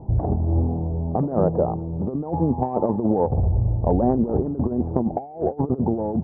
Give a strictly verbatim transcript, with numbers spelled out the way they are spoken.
America, the melting pot of the world, a land where immigrants from all over the globe